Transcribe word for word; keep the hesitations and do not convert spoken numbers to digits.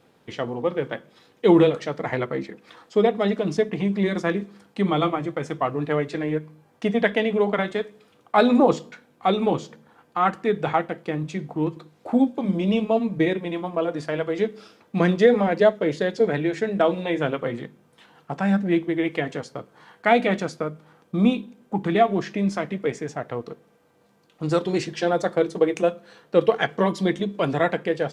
पैशाबरोबर देत आहे, एवढं लक्षात राहायला पाहिजे. सो दॅट माझी कन्सेप्ट ही क्लिअर झाली की मला माझे पैसे पाडून ठेवायचे नाही आहेत. किती टक्क्यांनी ग्रो करायचे आहेत? ऑलमोस्ट ऑलमोस्ट आठ ते दहा टक्क्यांची ग्रोथ खूप मिनिमम बेअर मिनिमम मला दिसायला पाहिजे, म्हणजे माझ्या पैशाचं व्हॅल्युएशन डाऊन नाही झालं पाहिजे. आता यात वेगवेगळे कॅच असतात. काय कॅच असतात? मी कुठल्या गोष्टींसाठी पैसे साठवतोय. जर तुम्ही शिक्षणाचा खर्च बघितलात तर तो अप्रॉक्सिमेटली पंधरा टक्क्याच्या